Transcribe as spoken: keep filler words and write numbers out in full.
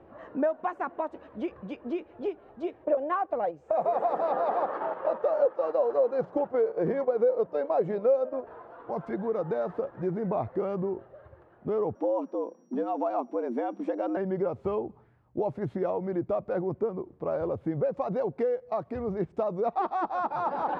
Meu passaporte de, de, de, de, de Nautilus. eu tô, eu tô, não, não, desculpe, Rio, mas eu tô imaginando uma figura dessa desembarcando no aeroporto de Nova York, por exemplo, chegando na imigração, o oficial militar perguntando para ela assim, vem fazer o quê aqui nos Estados Unidos?